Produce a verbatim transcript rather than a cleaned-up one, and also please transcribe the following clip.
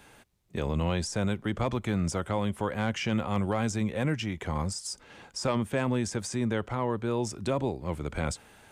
Illinois Senate Republicans are calling for action on rising energy costs. Some families have seen their power bills double over the past